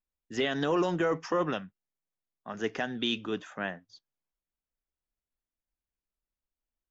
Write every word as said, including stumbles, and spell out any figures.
They are no longer a problem, and they can be good friends.